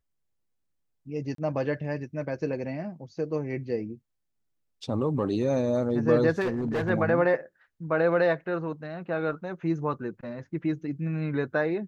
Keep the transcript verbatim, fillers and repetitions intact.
ये जितना बजट है, जितने पैसे लग रहे हैं, उससे तो हिट जाएगी। चलो बढ़िया है यार, एक जैसे बार जैसे जरूर जैसे देखूंगा बड़े मैं। बड़े बड़े बड़े एक्टर्स होते हैं, क्या करते हैं, फीस बहुत लेते हैं, इसकी फीस इतनी नहीं लेता है ये।